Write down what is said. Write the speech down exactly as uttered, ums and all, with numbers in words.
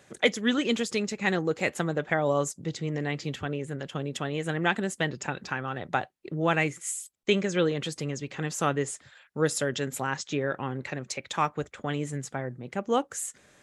it's really interesting to kind of look at some of the parallels between the nineteen twenties and the twenty twenties. And I'm not going to spend a ton of time on it, but what I think is really interesting is we kind of saw this resurgence last year on kind of TikTok with twenties inspired makeup looks.